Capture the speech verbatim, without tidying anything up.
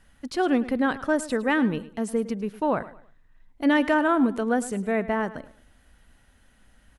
The children could not cluster round me as they did before, and I got on with the lesson very badly.